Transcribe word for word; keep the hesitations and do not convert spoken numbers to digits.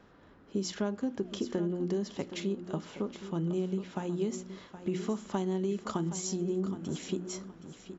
he struggled to keep the noodles factory afloat for nearly five years before finally conceding defeat